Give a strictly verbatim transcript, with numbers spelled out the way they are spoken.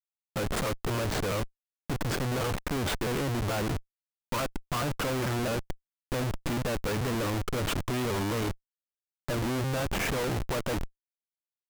I thought to myself, it is enough to scare anybody. What part of your life can see that I belong to a superior race? I will not show what I